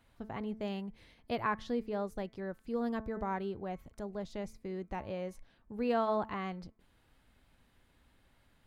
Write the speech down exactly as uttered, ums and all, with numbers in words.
If anything, it actually feels like you're fueling up your body with delicious food that is real and